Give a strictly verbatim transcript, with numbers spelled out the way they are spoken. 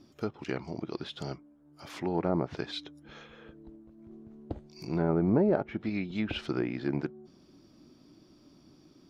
Purple gem, what have we got this time? A flawed amethyst. Now there may actually be a use for these in the